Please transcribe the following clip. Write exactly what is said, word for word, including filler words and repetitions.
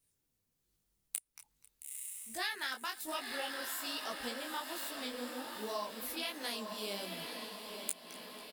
Ghana abatoɔ brɛ no si ɔpanim abosome no mu wɔ mfeɛ nnan biara mu.